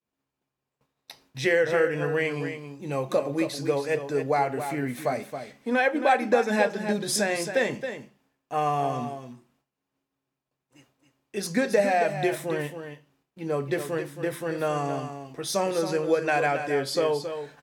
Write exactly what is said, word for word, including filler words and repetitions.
Jarrett Hurd in the ring, you know, a couple weeks ago at the Wilder Fury fight. You know, everybody doesn't have to do the same thing. Um, it's good to have different, you know, different different um, personas and whatnot out there. So